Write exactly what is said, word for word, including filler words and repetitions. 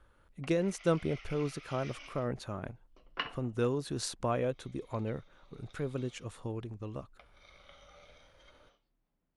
Against them be imposed a kind of quarantine upon those who aspire to the honor and privilege of holding the luck.